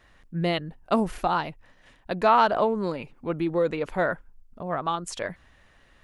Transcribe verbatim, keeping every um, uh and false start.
Men, oh fie! A god only would be worthy of her, or a monster.